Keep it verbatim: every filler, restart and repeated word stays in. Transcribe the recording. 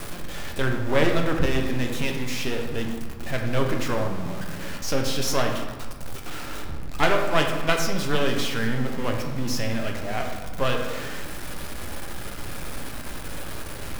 They're way underpaid and they can't do shit. They have no control anymore. So it's just like, I don't, like, that seems really extreme, like, me saying it like that, but